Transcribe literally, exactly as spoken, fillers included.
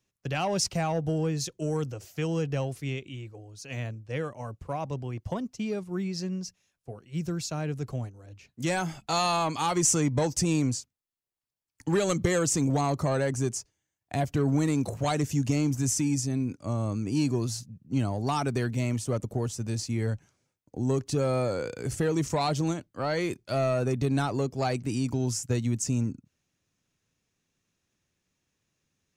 the Dallas Cowboys or the Philadelphia Eagles, and there are probably plenty of reasons for either side of the coin, Reg. Yeah, um, obviously both teams, real embarrassing wild card exits after winning quite a few games this season. Um, the Eagles, you know, a lot of their games throughout the course of this year looked uh, fairly fraudulent, right? Uh, they did not look like the Eagles that you had seen